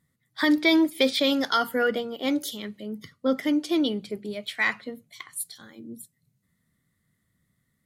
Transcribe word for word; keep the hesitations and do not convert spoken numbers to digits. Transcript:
Hunting, fishing, off-roading, and camping will continue to be attractive pastimes.